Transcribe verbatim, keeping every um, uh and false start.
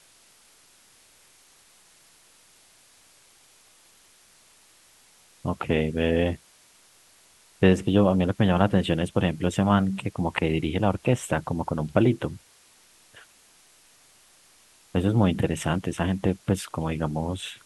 Ok, ve. Es que yo, a mí lo que me llama la atención es, por ejemplo, ese man que como que dirige la orquesta, como con un palito. Eso es muy interesante. Esa gente, pues, como digamos.